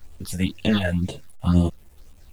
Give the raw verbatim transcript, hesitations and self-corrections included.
It's the end of